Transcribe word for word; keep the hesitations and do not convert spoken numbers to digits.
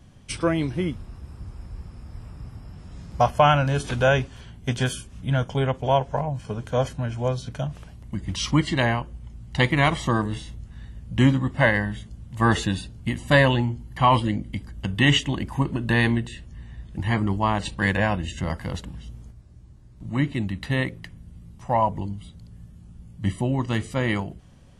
extreme heat. By finding this today, it just, you know, cleared up a lot of problems for the customer as well as the company. We could switch it out, take it out of service, do the repairs, versus it failing, causing e- additional equipment damage, and having a widespread outage to our customers. We can detect problems before they fail